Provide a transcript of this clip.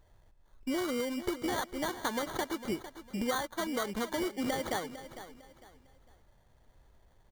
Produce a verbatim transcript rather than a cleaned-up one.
মোৰ ৰুমটোক লৈ আপোনাৰ সমস্যাটো কি? দুৱাৰখন বন্ধ কৰি ওলাই যাওক।